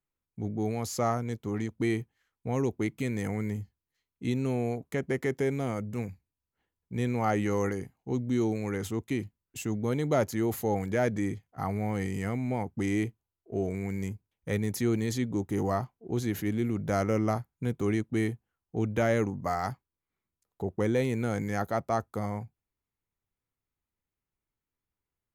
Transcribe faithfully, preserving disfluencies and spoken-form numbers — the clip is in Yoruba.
Gbogbo wọn sá nítorí pé wọ́n rò pé kìnìún ni. Inú kẹ́tẹ́kẹ́tẹ́ náà dùn. Nínú ayọ̀ rẹ̀, ó gbé ohùn rẹ̀ sókè. Ṣùgbọ́n nígbà tí ó fọhùn jáde, àwọn èèyàn mọ̀ pé òun ni. Ẹni tí ó ní sì gòkè wá, ó sì fi lílù dá lọ́lá nítorí pé ó dá ẹ̀rù bà á. Kò pẹ́ lẹ́yìn náà ni akátá kan